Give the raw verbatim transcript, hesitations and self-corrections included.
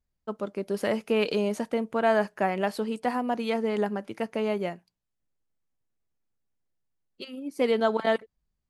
porque tú sabes que en esas temporadas caen las hojitas amarillas de las maticas que hay allá. Y sería una buena.